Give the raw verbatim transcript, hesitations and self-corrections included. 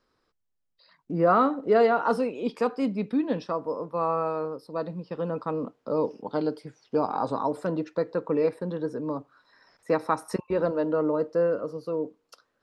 Ja, ja, ja. Also ich glaube, die, die Bühnenschau war, war, soweit ich mich erinnern kann, äh, relativ, ja, also aufwendig spektakulär. Ich finde das immer sehr faszinierend, wenn da Leute, also so